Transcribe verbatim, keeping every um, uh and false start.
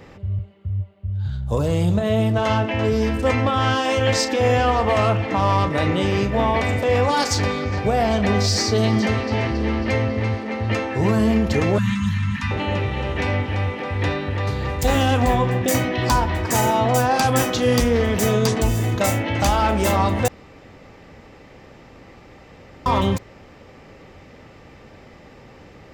We may not leave the minor scale, but harmony won't fail us when we sing, wing to wing. It won't be a calamity to look upon your